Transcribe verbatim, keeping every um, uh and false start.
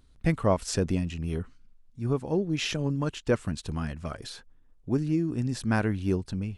"Pencroft," said the engineer, "you have always shown much deference to my advice. Will you in this matter yield to me?